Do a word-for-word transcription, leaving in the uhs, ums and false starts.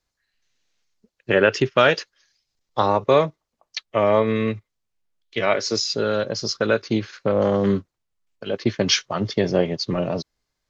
relativ weit, aber ähm, ja, es ist, äh, es ist relativ, ähm, relativ entspannt hier, sage ich jetzt mal. Also